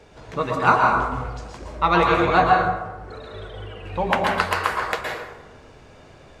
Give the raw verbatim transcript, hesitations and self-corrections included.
¿Dónde está? Ah, vale, que hay que volar. Toma.